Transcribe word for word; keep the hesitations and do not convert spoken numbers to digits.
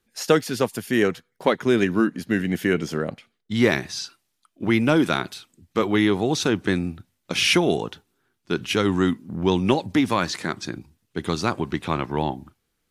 Stokes is off the field. Quite clearly, Root is moving the fielders around. Yes, we know that, but we have also been assured that Joe Root will not be vice-captain, because that would be kind of wrong.